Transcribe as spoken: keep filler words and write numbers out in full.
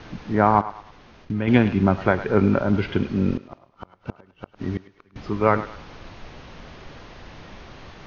ja, Mängeln, die man vielleicht in einem bestimmten Charaktereigenschaften mitbringt, zu sagen.